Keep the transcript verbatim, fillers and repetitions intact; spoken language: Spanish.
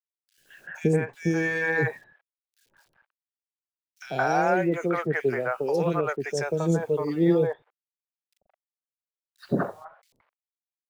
Este Ay, yo yo creo creo que que Pegajoso, Pegajoso, la la Pizza Hut es horrible.